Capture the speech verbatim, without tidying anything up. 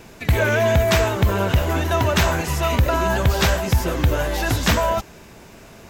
Girl, you know I love you so much. You know I love you so much.